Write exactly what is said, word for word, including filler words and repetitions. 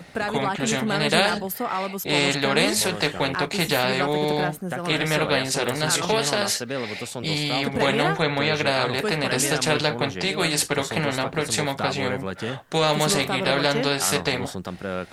general. Eh, Lorenzo, te cuento que ya debo irme a organizar unas cosas y bueno, fue muy agradable tener esta charla contigo y espero que en una próxima ocasión podamos seguir hablando de este tema.